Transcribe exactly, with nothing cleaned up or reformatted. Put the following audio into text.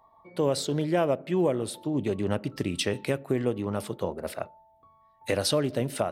assomigliava più allo studio di una pittrice che a quello di una fotografa. Era solita infatti